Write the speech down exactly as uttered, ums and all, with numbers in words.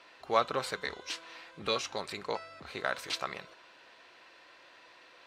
cuatro C P Us, dos coma cinco gigahercios también.